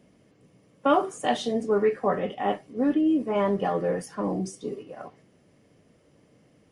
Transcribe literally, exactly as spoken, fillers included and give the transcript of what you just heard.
Both sessions were recorded at Rudy Van Gelder's home studio.